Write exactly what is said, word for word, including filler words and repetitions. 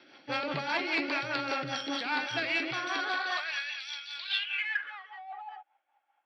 by